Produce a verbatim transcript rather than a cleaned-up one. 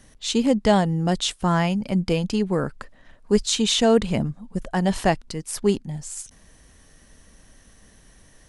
She had done much fine and dainty work, which she showed him with unaffected sweetness.